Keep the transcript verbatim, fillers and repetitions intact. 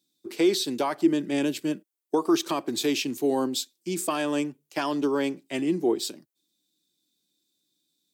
case and document management, workers' compensation forms, e-filing, calendaring, and invoicing.